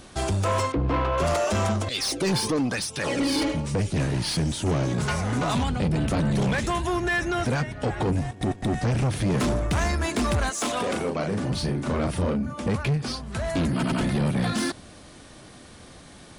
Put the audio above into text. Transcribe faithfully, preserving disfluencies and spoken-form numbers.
Estés donde estés, bella y sensual. Vámonos. En el baño, me confundes, no. Trap o con tu, tu perro fiel. Ay, mi corazón. Te robaremos el corazón. Peques y mayores.